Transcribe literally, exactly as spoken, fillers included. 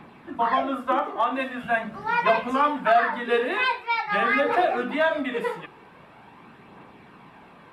Babanızdan, annenizden yapılan vergileri devlete ödeyen birisiyim.